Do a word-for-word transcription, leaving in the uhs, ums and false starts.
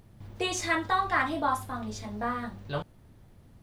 ดิฉันต้องการให้บอสฟังดิฉันบ้าง